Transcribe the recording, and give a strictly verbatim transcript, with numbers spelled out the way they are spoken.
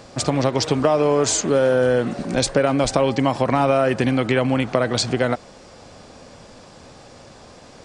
Estamos acostumbrados, eh, esperando hasta la última jornada y teniendo que ir a Múnich para clasificar en la...